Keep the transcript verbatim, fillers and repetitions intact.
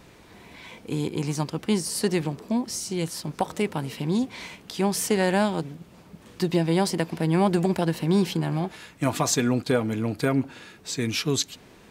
Et, et les entreprises se développeront si elles sont portées par des familles qui ont ces valeurs de bienveillance et d'accompagnement, de bons pères de famille finalement. Et enfin, c'est le long terme. Et le long terme, c'est une chose qui,